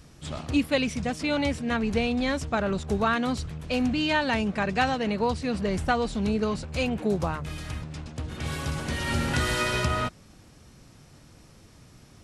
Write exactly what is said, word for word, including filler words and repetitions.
Y felicitaciones navideñas para los cubanos envía la encargada de negocios de Estados Unidos en Cuba.